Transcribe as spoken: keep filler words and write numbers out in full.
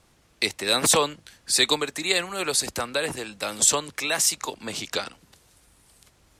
Este danzón se convertiría en uno de los estandartes del danzón clásico mexicano.